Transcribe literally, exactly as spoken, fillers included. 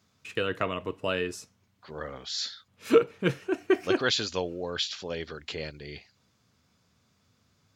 together coming up with plays. Gross. Licorice is the worst flavored candy.